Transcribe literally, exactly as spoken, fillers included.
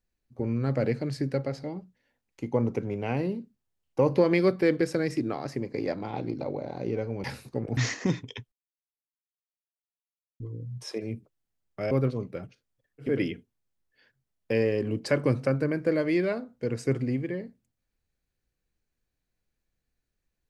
con una pareja, no sé si te ha pasado, que cuando termináis, todos tus amigos te empiezan a decir, no, si me caía mal y la weá, y era como, como, sí. A ver, otra pregunta. ¿Qué preferís? Eh, ¿luchar constantemente en la vida, pero ser libre?